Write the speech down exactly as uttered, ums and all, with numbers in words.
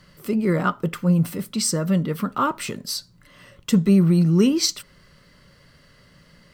figure out between fifty-seven different options. To be released